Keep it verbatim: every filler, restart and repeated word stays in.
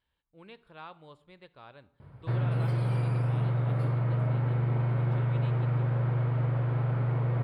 उ'नें खराब मौसमें दे कारण दोहरा रंग होने दे बारे च अजें तक्कर सैह् दी पुश्टी बी नेईं कीती।